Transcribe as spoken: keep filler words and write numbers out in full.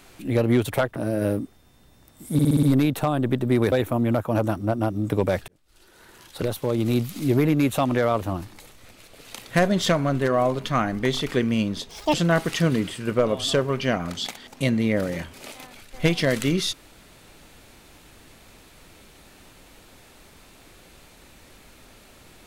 You got to use the tractor. Uh, you need time to be to be away from. You're not going to have nothing, nothing to go back to. So that's why you need. You really need someone there all the time. Having someone there all the time basically means there's an opportunity to develop several jobs in the area. H R D